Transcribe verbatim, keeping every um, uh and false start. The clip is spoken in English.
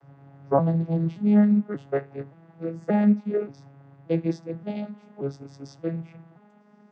From an engineering perspective, the fan tube's biggest advantage was the suspension.